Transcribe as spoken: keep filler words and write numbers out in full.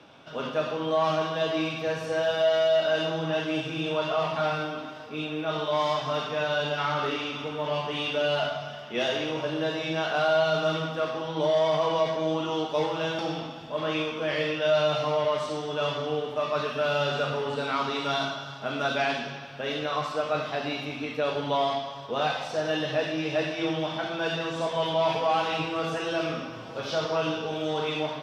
واتقوا الله الذي تساءلون به والأرحام إن الله كان عليكم رقيبا يا أيها الذين آمنوا اتقوا الله وقولوا قولا ومن يطع الله ورسوله فقد فاز فوزا عظيما أما بعد فإن أصدق الحديث كتاب الله وأحسن الهدي هدي محمد صلى الله عليه وسلم وشر الأمور محدثاتها